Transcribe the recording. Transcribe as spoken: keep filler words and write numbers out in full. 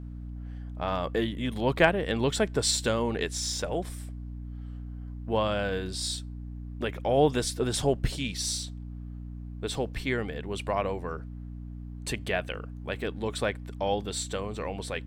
Uh, it, you look at it, and it looks like the stone itself was like all this this whole piece, this whole pyramid was brought over together. Like it looks like all the stones are almost like